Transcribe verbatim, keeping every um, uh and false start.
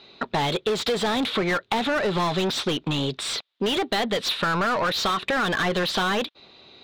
Bed is designed for your ever-evolving sleep needs. Need a bed that's firmer or softer on either side?